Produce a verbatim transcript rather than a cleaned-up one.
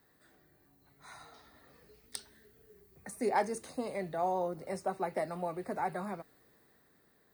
See, I just can't indulge in stuff like that no more because I don't have a